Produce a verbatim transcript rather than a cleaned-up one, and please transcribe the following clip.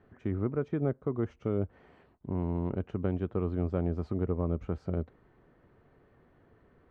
chcieli wybrać jednak kogoś, czy, czy będzie to rozwiązanie zasugerowane przez